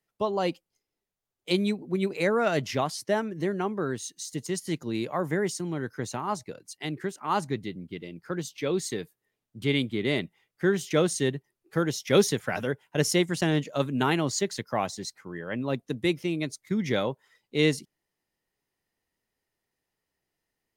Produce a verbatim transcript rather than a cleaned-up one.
But like, and you, when you era adjust them, their numbers statistically are very similar to Chris Osgood's. And Chris Osgood didn't get in. Curtis Joseph didn't get in. Curtis Joseph, Curtis Joseph rather, had a save percentage of nine oh six across his career. And like the big thing against Cujo is